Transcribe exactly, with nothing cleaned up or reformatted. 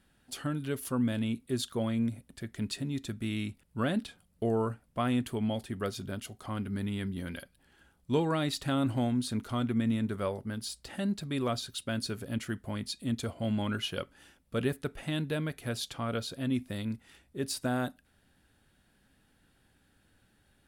Alternative for many is going to continue to be rent or buy into a multi-residential condominium unit. Low-rise townhomes and condominium developments tend to be less expensive entry points into home ownership, but if the pandemic has taught us anything, it's that